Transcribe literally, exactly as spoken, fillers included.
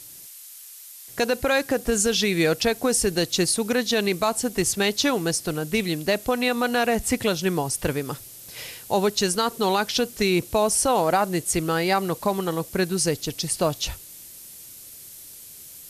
Kada projekat zaživi, očekuje se da će sugrađani bacati smeće umjesto na divljim deponijama na reciklažnim ostrvima. Ovo će znatno olakšati posao radnicima javno-komunalnog preduzeća Čistoća.